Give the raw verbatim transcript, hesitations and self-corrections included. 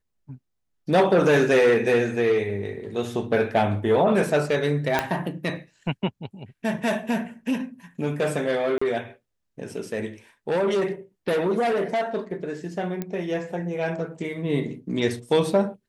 No, pues desde, desde los supercampeones hace veinte años. Nunca se me va a olvidar esa serie. Oye, te voy a dejar porque precisamente ya está llegando aquí mi, mi esposa.